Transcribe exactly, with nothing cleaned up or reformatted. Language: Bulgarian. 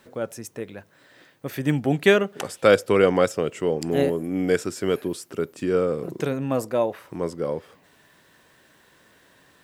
която се изтегля. В един бункер... Аз тази история май съм я чувал, но е... не с името Стратия... Мазгалов. Мазгалов.